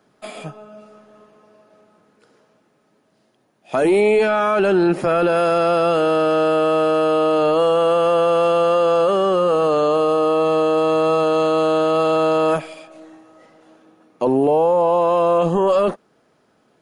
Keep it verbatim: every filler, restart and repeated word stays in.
حي على الفلاح. الله أكبر.